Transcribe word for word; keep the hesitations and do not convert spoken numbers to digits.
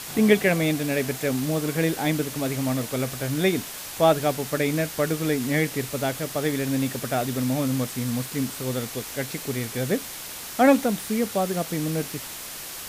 திங்கட்கிழமை என்று நடைபெற்ற மோதல்களில் ஐம்பதுக்கும் அதிகமானோர் கொல்லப்பட்ட நிலையில் பாதுகாப்பு படையினர் படுகொலை நிகழ்த்தியிருப்பதாக பதவியிலிருந்து நீக்கப்பட்ட அதிபர் முகமது மோர்சியின் முஸ்லிம் சகோதரத்துவ கட்சி கூறியிருக்கிறது. ஆனால் தம் சுய பாதுகாப்பை முன்னிறுத்தி